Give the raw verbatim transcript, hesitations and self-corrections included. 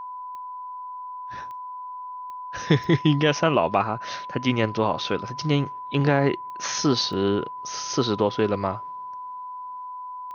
应该算老吧？他今年多少岁了？他今年应该四十四十多岁了吗？